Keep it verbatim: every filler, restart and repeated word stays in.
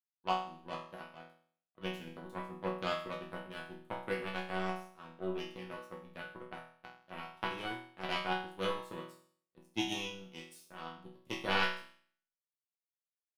run, run down like permission comes from vodka, so I've been dropping down called coffee in the house, and all weekend I was dropping down called about uh, paleo at our back as well, so it's it's digging, it's um, with the pickaxe,